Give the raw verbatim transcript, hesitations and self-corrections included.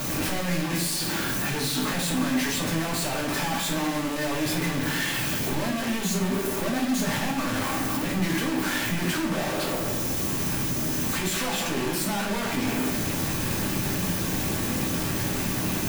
Maybe this has crescent wrench or something else out and taps it on the nail. He's thinking, why not use the, why not use the hammer in your tool, in your tool belt? He's frustrated. It's not working.